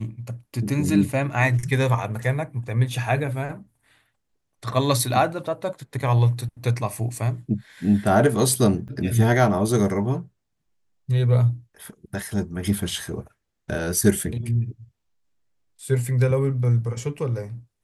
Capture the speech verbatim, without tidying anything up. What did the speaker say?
انت بتنزل فاهم، قاعد كده على مكانك ما بتعملش حاجه فاهم، تخلص القعده بتاعتك تتكل على الله، تت- تطلع فوق فاهم. انت عارف اصلا ان في جامد. حاجه انا عاوز اجربها؟ ايه بقى؟ داخله دماغي فشخ بقى. آه سيرفنج. السيرفنج ده لو بالباراشوت ولا ايه؟